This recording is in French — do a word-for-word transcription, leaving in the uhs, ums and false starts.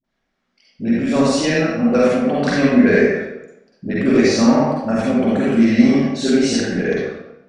Les plus anciennes ont un fronton triangulaire, les plus récentes un fronton curviligne semi-circulaire.